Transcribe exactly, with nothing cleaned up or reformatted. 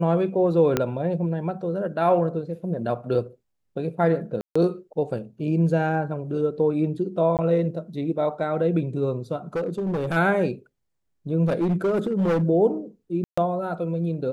nói với cô rồi là mấy hôm nay mắt tôi rất là đau nên tôi sẽ không thể đọc được với cái file điện tử. Cô phải in ra xong đưa tôi in chữ to lên, thậm chí báo cáo đấy bình thường soạn cỡ chữ mười hai nhưng phải in cỡ chữ mười bốn, in to ra tôi mới nhìn được.